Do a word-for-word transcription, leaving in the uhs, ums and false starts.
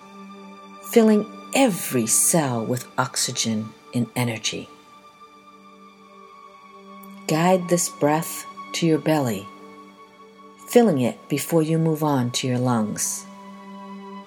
filling every cell with oxygen and energy. Guide this breath to your belly, filling it before you move on to your lungs.